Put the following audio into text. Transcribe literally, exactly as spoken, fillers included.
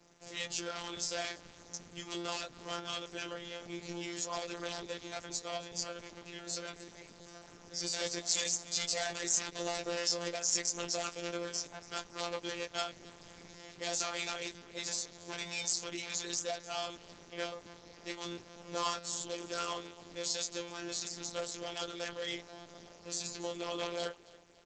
Feature on the stack. You will not run out of memory, and you can use all the RAM that you have installed inside of the computer, so everything. This is as it just G T I sample library is only got six months off, in other words, not probably not. Yeah, so you know, it, it just, what it means for the user is that, um, you know, they will not slow down their system when the system starts to run out of memory. The system will no longer